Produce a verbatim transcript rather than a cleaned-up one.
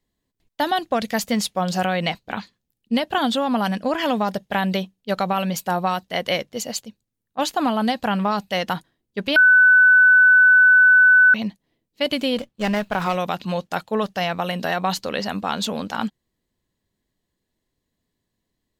Tämän podcastin sponsoroi Nepra. Nepra on suomalainen urheiluvaatebrändi, joka valmistaa vaatteet eettisesti. Ostamalla Nepran vaatteita jo pieniin Fetitid ja Nepra haluavat muuttaa kuluttajien valintoja vastuullisempaan suuntaan.